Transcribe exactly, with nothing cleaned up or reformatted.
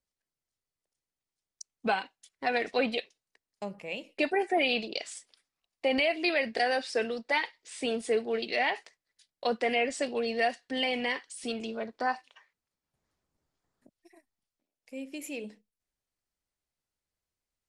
Va, a ver, voy yo. Ok. ¿Qué preferirías? ¿Tener libertad absoluta sin seguridad o tener seguridad plena sin libertad? Qué difícil.